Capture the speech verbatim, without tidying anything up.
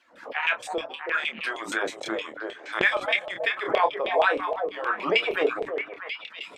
absolutely do this to you. They'll make you think about the life you're leaving.